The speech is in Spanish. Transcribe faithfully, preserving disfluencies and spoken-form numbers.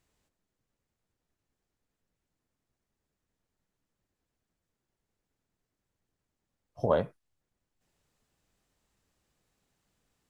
Joder.